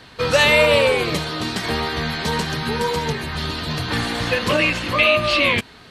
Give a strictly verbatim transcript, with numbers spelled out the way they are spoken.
They... Then please meet you.